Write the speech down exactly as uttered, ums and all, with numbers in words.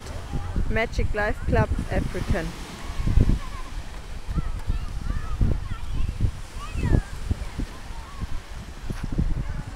Magic Life Club African.